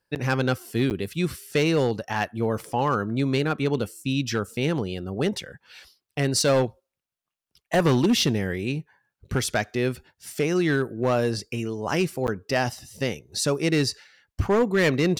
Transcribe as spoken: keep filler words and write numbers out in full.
didn't have enough food. If you failed at your farm, you may not be able to feed your family in the winter. And so evolutionary perspective, failure was a life or death thing. So it is programmed into